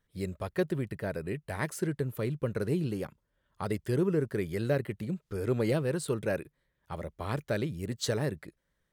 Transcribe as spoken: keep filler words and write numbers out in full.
என் பக்கத்து வீட்டுக்காரரு tax return file பண்றதே இல்லையாம், அதை தெருவுல இருக்குற எல்லார்கிட்டயும் பெருமையா வேற சொல்றாரு, அவர பார்த்தாலே எரிச்சலா இருக்கு.